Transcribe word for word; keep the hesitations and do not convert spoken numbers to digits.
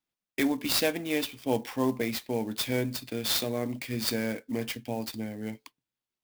It would be seven years before pro baseball returned to the Salamanca metropolitan area.